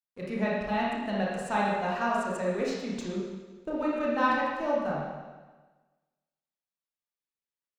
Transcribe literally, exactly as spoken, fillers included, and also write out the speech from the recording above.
If you had planted them at the side of the house as I wished you to, the wind would not have killed them.